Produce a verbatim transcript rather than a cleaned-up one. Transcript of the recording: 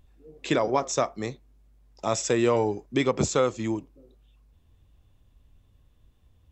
Killer WhatsApp me. I say, yo, big up yourself, you.